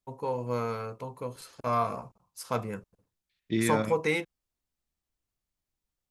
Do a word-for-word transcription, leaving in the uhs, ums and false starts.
ton corps, euh, ton corps sera, sera bien. Et Sans euh, protéines,